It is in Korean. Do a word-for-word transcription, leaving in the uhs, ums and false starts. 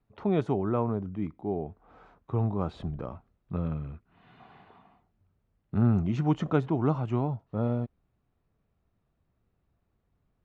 통해서 올라오는 애들도 있고 그런 것 같습니다. 네. 음, 이십오 층까지도 올라가죠. 네.